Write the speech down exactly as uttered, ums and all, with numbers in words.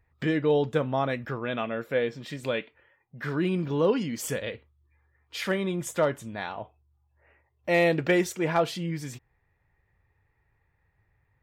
big old demonic grin on her face, and she's like, green glow, you say? Training starts now. And basically how she uses